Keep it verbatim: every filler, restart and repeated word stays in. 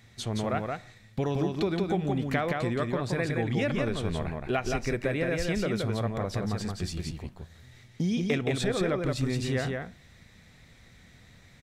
Sonora, Sonora producto de un comunicado que dio a conocer el gobierno de Sonora, la Secretaría de Hacienda de Sonora, para ser más específico. Y el vocero de la presidencia